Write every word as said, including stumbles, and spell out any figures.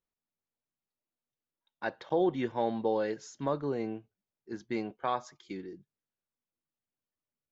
I told you, homeboy, smuggling is being prosecuted.